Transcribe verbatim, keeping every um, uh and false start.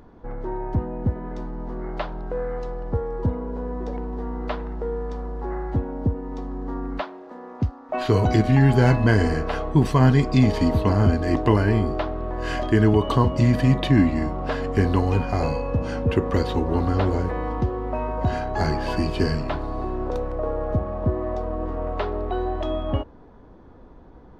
So if you're that man who find it easy flying a plane, then it will come easy to you in knowing how to press a woman like Icy James.